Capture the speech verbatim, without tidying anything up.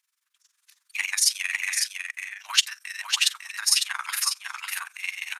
E aí assim, é, assim, é, mostra, mostra muito assim a família, é,